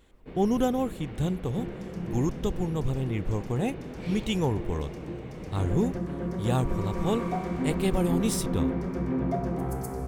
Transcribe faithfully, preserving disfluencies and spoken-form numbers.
অনুদানৰ সিদ্ধান্ত গুৰুত্বপূৰ্ণভাৱে নিৰ্ভৰ কৰে মিটিঙৰ ওপৰত আৰু ইয়াৰ ফলাফল একেবাৰে অনিশ্চিত।